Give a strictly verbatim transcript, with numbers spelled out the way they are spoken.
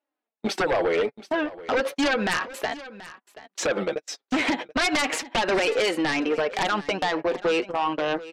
I'm still not waiting. I'm still not waiting. What's your max then? Seven minutes. My max, by the way, is ninety. Like, I don't think I would wait longer.